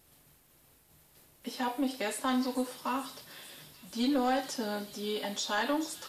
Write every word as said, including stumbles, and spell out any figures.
Ich habe mich gestern so gefragt, die Leute, die Entscheidungsträger